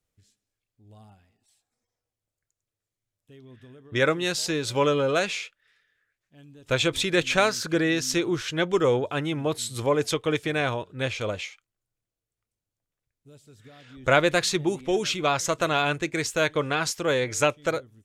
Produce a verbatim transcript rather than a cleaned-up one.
Vědomě si zvolili lež, takže přijde čas, kdy si už nebudou ani moc zvolit cokoliv jiného než lež. Právě tak si Bůh používá Satana a Antikrista jako nástroje k zatr-